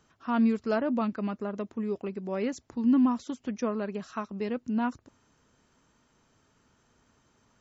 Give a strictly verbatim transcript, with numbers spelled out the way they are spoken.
Hamyurtlari bankomatlarda pul yo'qligi bois pulni maxsus tujjorlarga haq berib, naqd